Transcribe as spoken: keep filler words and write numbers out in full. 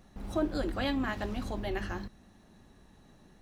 คนอื่นก็ยังมากันไม่ครบเลยนะคะ